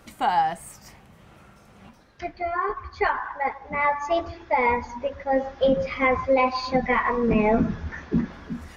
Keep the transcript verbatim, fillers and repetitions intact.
First. The dark chocolate melted first because it has less sugar and milk.